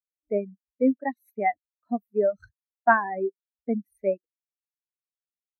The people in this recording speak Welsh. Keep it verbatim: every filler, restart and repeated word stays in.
Wedyn, bywgraffiad, cofiwch, bai, benthyg.